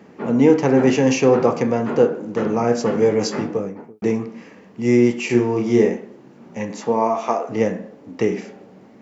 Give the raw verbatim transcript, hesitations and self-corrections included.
A new television show documented the lives of various people, including Yu Zhuye and Chua Hak Lien Dave.